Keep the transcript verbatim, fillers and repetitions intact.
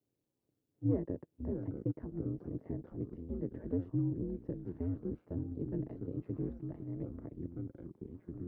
Here, that the lengthy coupling content retain the traditional needs of fans, even as they introduce dynamic pricing.